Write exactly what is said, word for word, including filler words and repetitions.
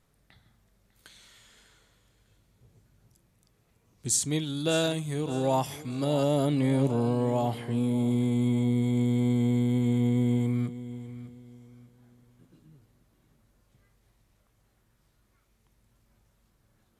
بسم الله الرحمن الرحيم.